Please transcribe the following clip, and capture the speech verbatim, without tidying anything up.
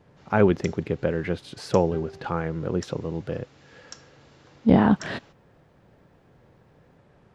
I would think would get better just solely with time, at least a little bit. Yeah.